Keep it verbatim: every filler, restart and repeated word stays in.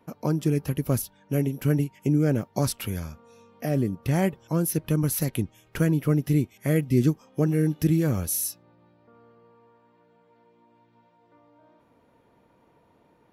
on July thirty-first, nineteen twenty in Vienna, Austria. Allen died on September second, twenty twenty-three at the age of one hundred three years.